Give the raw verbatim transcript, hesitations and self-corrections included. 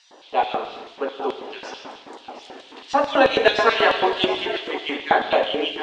dalam bentuk. Satu lagi dasar yang mungkin kita pikirkan tadi